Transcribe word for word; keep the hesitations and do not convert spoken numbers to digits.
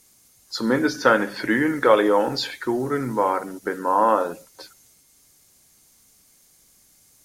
Zumindest seine frühen Galionsfiguren waren bemalt.